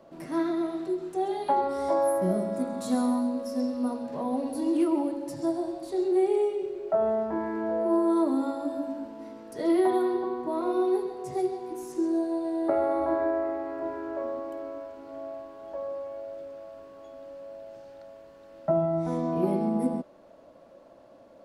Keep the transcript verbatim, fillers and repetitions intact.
Kind of day, felt the Jones in my bones and you were touching me. Oh, didn't want to take it slow. In the